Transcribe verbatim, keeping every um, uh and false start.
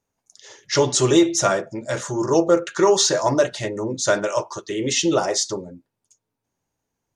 Schon zu Lebzeiten erfuhr Robert große Anerkennung seiner akademischen Leistungen.